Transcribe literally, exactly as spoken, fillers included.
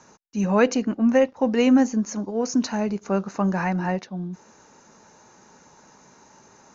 Die heutigen Umweltprobleme sind zum großen Teil die Folge von Geheimhaltungen.